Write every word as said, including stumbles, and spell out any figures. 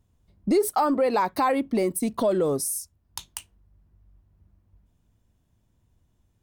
Dis umbrella carry plenty colours.